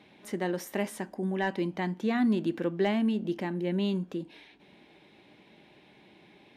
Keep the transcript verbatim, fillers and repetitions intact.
dallo stress accumulato in tanti anni di problemi, di cambiamenti